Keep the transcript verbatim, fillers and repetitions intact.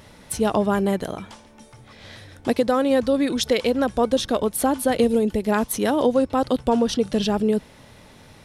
оваа недела. Македонија доби уште една поддршка од САД за евроинтеграција, овој пат од помошник државниот